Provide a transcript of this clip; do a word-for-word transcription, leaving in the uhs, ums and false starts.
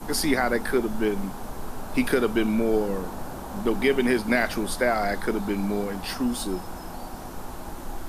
I can see how that could have been. He could have been more, though, given his natural style, it could have been more intrusive